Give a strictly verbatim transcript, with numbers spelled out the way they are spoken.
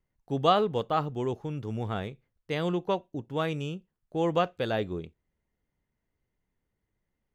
কোবাল বতাহ বৰষুণ ধুমুহাই তেওঁলোকক উটুৱাই নি কৰবাত পেলায়গৈ